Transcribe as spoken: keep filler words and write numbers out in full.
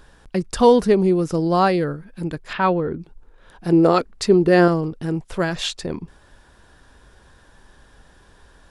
I told him he was a liar and a coward, and knocked him down and thrashed him.